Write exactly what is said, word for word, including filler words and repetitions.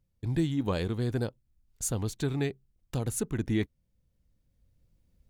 എന്റെ ഈ വയറുവേദന സെമസ്റ്ററിനെ തടസ്സപ്പെടുത്തിയെ